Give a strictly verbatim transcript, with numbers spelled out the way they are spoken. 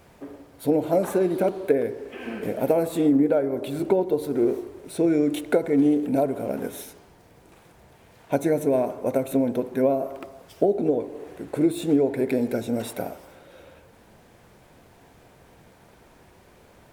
その反省に立って新しい未来を築こうとする、そういうきっかけになるからです。はちがつは私どもにとっては多くの苦しみを経験いたしました。